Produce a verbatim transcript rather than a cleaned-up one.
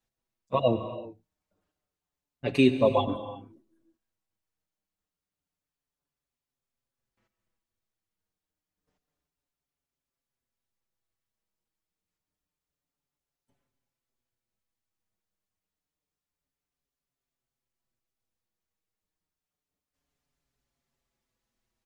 اه، اكيد طبعا.